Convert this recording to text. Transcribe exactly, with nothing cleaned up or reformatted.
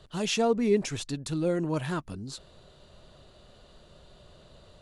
I shall be interested to learn what happens.